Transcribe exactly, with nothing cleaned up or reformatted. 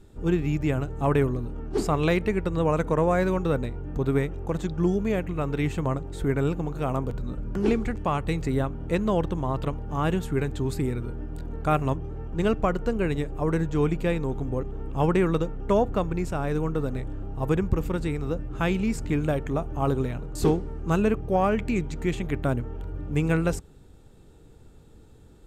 ഒരു രീതിയാണ് അവിടെയുള്ളത്. സൺലൈറ്റ് കിട്ടുന്നത് വളരെ കുറവായതുകൊണ്ട് തന്നെ പൊതുവെ കുറച്ച് ഗ്ലൂമി ആയിട്ടുള്ള അന്തരീക്ഷമാണ് സ്വീഡനിൽ നമുക്ക് കാണാൻ പറ്റുന്നത്. അൺലിമിറ്റഡ് പാർട്ട് ടൈം ചെയ്യാം എന്നോർത്ത് മാത്രം ആരും സ്വീഡൻ ചൂസ് ചെയ്യരുത്. കാരണം നിങ്ങൾ പഠിത്തം കഴിഞ്ഞ് അവിടെ ഒരു ജോലിക്കായി നോക്കുമ്പോൾ അവിടെയുള്ളത് ടോപ്പ് കമ്പനീസ് ആയതുകൊണ്ട് തന്നെ അവരും പ്രിഫർ ചെയ്യുന്നത് ഹൈലി സ്കിൽഡ് ആയിട്ടുള്ള ആളുകളെയാണ്. സോ നല്ലൊരു ക്വാളിറ്റി എഡ്യൂക്കേഷൻ കിട്ടാനും നിങ്ങളുടെ